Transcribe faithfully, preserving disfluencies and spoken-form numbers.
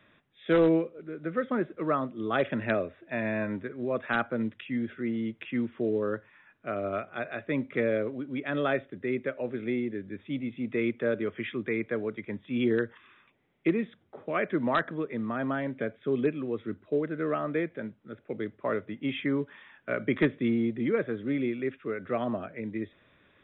So the, the first one is around life and health and what happened Q three, Q four. Uh, I, I think uh, we, we analyzed the data, obviously, the, the C D C data, the official data, what you can see here. It is quite remarkable in my mind that so little was reported around it, and that's probably part of the issue, uh, because the, the U S has really lived through a drama in this